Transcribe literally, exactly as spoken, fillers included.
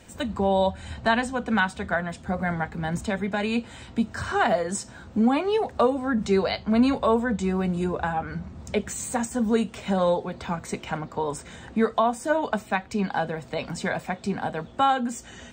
The goal. That is what the Master Gardeners program recommends to everybody, because when you overdo it, when you overdo and you um, excessively kill with toxic chemicals, you're also affecting other things. You're affecting other bugs.